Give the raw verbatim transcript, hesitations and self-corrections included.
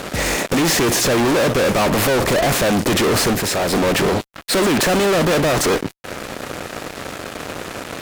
and he's here to tell you a little bit about the Volca F M digital synthesizer module. So Luke, tell me a little bit about it.